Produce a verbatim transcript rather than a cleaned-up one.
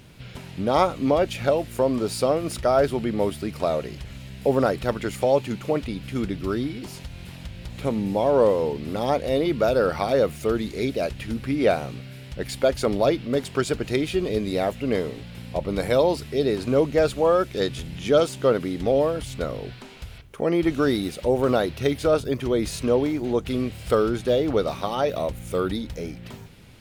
Not much help from the sun. Skies will be mostly cloudy. Overnight, temperatures fall to twenty-two degrees. Tomorrow, not any better. High of thirty-eight at two p m Expect some light mixed precipitation in the afternoon. Up in the hills, it is no guesswork. It's just going to be more snow. twenty degrees overnight takes us into a snowy looking Thursday with a high of thirty-eight.